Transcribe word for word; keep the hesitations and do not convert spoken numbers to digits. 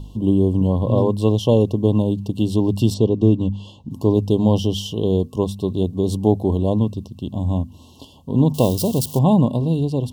блює в нього, а от залишає тебе на такій золотій середині, коли ти можеш просто якби збоку глянути, такий, ага. Ну так, зараз погано, але я зараз